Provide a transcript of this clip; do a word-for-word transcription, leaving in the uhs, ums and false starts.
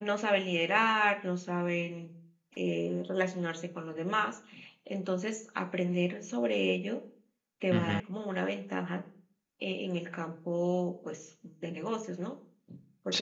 no saben liderar, no saben eh, relacionarse con los demás. Entonces, aprender sobre ello te va uh-huh. a dar como una ventaja eh, en el campo, pues, de negocios, ¿no? Porque